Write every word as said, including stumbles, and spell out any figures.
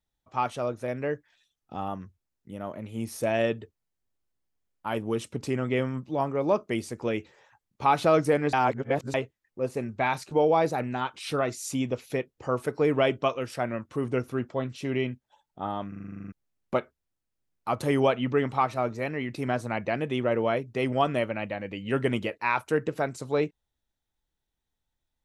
Posh Alexander, um, you know, and he said, I wish Pitino gave him a longer look, basically. Posh Alexander's uh, listen, basketball-wise, I'm not sure I see the fit perfectly, right? Butler's trying to improve their three-point shooting. Um, but I'll tell you what, you bring in Posh Alexander, your team has an identity right away. Day one, they have an identity. You're going to get after it defensively.